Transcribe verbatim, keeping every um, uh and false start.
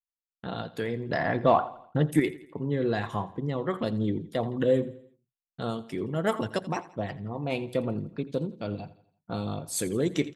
Ờ, tụi em đã gọi nói chuyện cũng như là họp với nhau rất là nhiều trong đêm. Ờ, kiểu, nó rất là cấp bách và nó mang cho mình cái tính, gọi là, ờ, xử lý kịp